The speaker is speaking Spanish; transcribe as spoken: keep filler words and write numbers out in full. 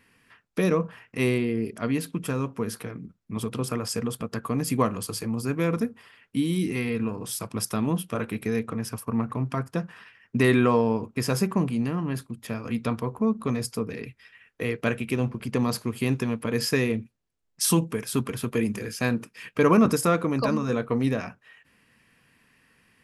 Pero eh, había escuchado pues que al- nosotros al hacer los patacones igual los hacemos de verde y eh, los aplastamos para que quede con esa forma compacta. De lo que se hace con guineo no he escuchado y tampoco con esto de eh, para que quede un poquito más crujiente. Me parece súper, súper, súper interesante. Pero bueno, te estaba comentando de la comida